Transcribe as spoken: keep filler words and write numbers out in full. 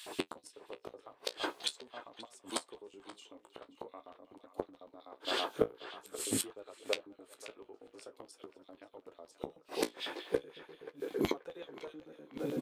konserwatora, masowo-żywiczną, która była nakładana wiele lat temu w celu zakonserwowania obrazu. Materiał ten